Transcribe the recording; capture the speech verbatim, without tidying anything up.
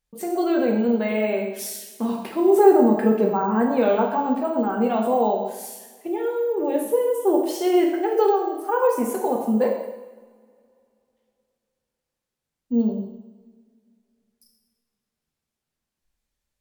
친구들도 있는데 아 평소에도 막 그렇게 많이 연락하는 편은 아니라서 그냥 뭐 에스엔에스 없이 그냥 저냥 살아갈 수 있을 것 같은데? 음.